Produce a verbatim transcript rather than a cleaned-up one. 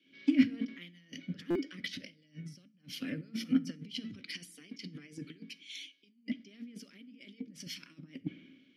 Ihr hört eine brandaktuelle Sonderfolge von unserem Bücherpodcast Seitenweise Glück, in der wir so einige Erlebnisse verarbeiten.